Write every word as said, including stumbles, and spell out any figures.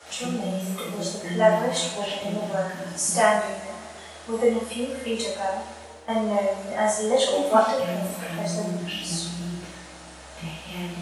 Truly, it was the cleverest woman in the world, standing there, within a few feet of her, and knowing as little what to think as the rest.